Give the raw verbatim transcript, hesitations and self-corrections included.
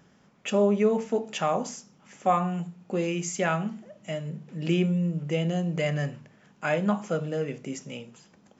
Chong You Fook Charles Fang Guixiang and Lim Denan Denon are you not familiar with these names